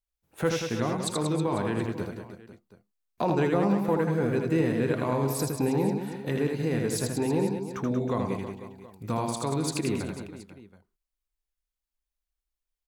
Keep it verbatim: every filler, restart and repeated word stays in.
Første gang skal du bare lytte. Andre gang får du høre deler av setningen eller hele setningen to ganger. Da skal du skrive.